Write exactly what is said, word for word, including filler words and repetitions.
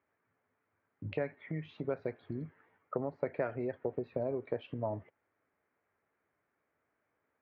Gaku Shibasaki commence sa carrière professionnelle au Kashima Antlers.